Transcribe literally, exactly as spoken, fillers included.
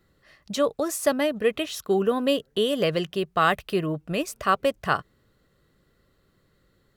जो उस समय ब्रिटिश स्कूलों में ए लेवल के पाठ के रूप में स्थापित था।